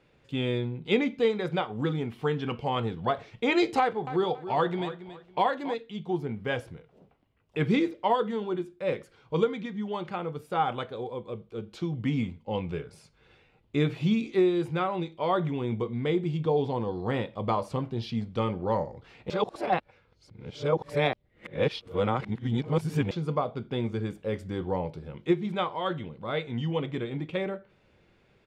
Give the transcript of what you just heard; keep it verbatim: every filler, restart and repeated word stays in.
anything that's not really infringing upon his right, any type of real argument, argument, argument equals investment. If he's arguing with his ex, or let me give you one kind of aside, like a, a, a two B on this. If he is not only arguing, but maybe he goes on a rant about something she's done wrong. About the things that his ex did wrong to him. If he's not arguing, right? And you want to get an indicator,